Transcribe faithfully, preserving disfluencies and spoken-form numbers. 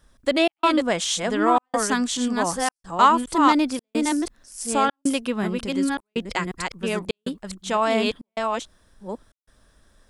The day on which the royal sanction was, after many delays, solemnly given to this great act, was a day of joy and